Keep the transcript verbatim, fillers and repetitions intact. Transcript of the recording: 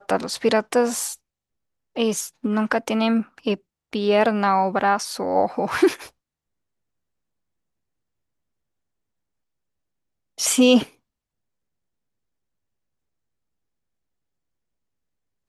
Los piratas es- nunca tienen eh, pierna o brazo, ojo. Sí,